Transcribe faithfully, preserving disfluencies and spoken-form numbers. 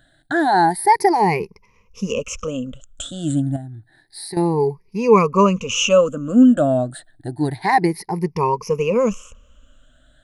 "Ah, Satellite!" he exclaimed, teasing them. "So you are going to show the moon dogs the good habits of the dogs of the earth."